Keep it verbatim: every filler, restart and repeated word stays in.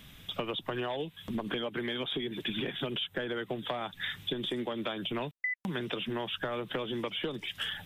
l'estat espanyol vam tenir la primera i la seguim tinguent doncs, gairebé com fa cent cinquanta anys, no? Mentre no es acaben de fer les inversions